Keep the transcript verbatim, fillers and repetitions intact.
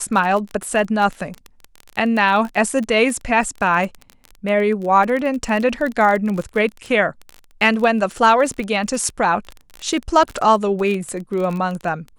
smiled but said nothing. And now, as the days passed by, Mary watered and tended her garden with great care, and when the flowers began to sprout, she plucked all the weeds that grew among them,